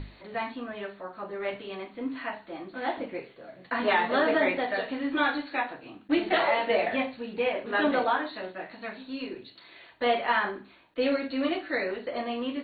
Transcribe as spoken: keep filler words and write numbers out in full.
Xanthi for called The Red Bee, and it's in Tustin. Oh, that's a great story. I yeah, love that story because it's not just scrapbooking. We filmed there. Yes, we did. We Loved filmed it. a lot of shows there because they're huge. But um, they were doing a cruise, and they needed